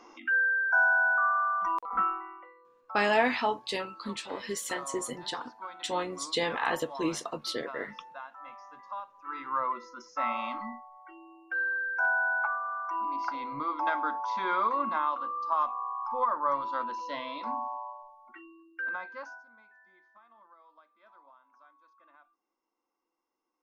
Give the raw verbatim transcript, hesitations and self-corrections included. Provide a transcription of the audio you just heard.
Byleth helps Jim control his senses and jo- joins Jim as a police observer. That makes the top three rows the same. Let me see, move number two. Now the top four rows are the same. And I guess to make the final row like the other ones, I'm just going to have